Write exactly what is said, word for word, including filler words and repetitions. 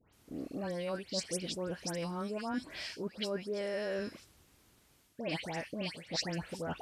nagyon jó ritmus és borzasztóan jó hangja van, úgyhogy énekekkel foglalkozni.